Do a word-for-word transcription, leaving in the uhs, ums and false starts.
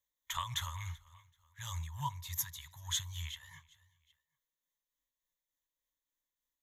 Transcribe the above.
长城让你忘记自己孤身一人。